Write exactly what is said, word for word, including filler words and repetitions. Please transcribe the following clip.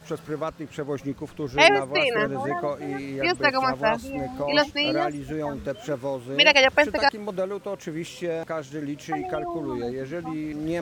przez prywatnych przewoźników, którzy na własne ryzyko i jakby na własny koszt realizują te przewozy. Przy takim modelu to oczywiście każdy liczy i kalkuluje. Jeżeli nie